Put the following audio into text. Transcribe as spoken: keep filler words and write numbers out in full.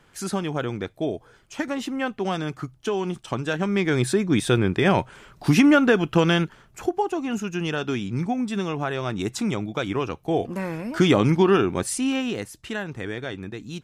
X선이 활용됐고 최근 십 년 동안은 극저온 전자현미경이 쓰이고 있었는데요. 구십 년대부터는 초보적인 수준이라도 인공지능을 활용한 예측 연구가 이루어졌고 네. 그 연구를 뭐 씨에이에스피라는 대회가 있는데 이